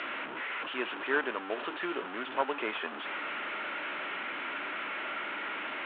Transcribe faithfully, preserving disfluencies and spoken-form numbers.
He has appeared in a multitude of news publications.